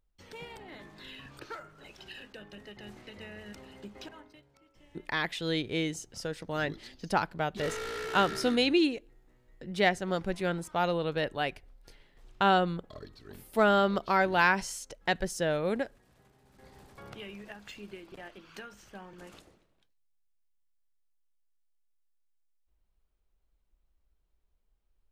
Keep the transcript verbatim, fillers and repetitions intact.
Actually is social blind to talk about this. Um, so maybe, Jess, I'm gonna put you on the spot a little bit. Like, um, from our last episode. Yeah, you actually did. Yeah, it does sound like.